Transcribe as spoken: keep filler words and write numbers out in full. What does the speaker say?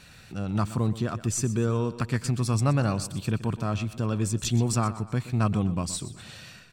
na frontě a ty jsi byl, tak jak jsem to zaznamenal z tvých reportáží v televizi, přímo v zákopech na Donbasu.